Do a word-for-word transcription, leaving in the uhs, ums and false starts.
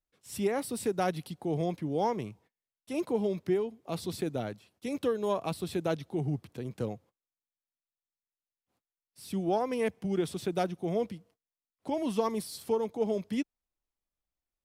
Se é a sociedade que corrompe o homem, quem corrompeu a sociedade? Quem tornou a sociedade corrupta, então? Se o homem é puro e a sociedade corrompe, como os homens foram corrompidos